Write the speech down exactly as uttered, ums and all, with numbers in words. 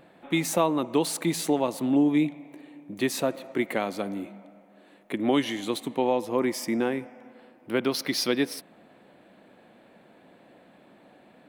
písal na dosky slova zmluvy desať prikázaní. Keď Mojžiš zostupoval z hory Sinaj, dve dosky svedectva